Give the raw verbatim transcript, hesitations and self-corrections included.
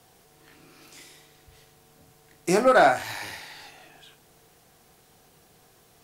E allora